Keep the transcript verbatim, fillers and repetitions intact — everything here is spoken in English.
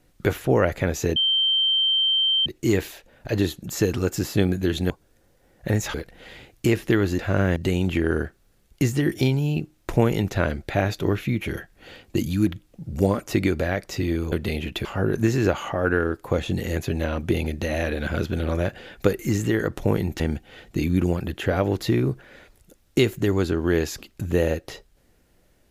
before I kind of said, if, I just said, let's assume that there's no, and it's good. If there was a time, danger, is there any point in time, past or future, that you would want to go back to or danger to? Harder. This is a harder question to answer now, being a dad and a husband and all that. But is there a point in time that you would want to travel to if there was a risk that